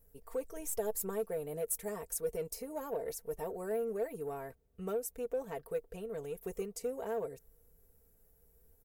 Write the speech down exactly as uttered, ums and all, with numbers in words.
It quickly stops migraine in its tracks within two hours without worrying where you are. Most people had quick pain relief within two hours.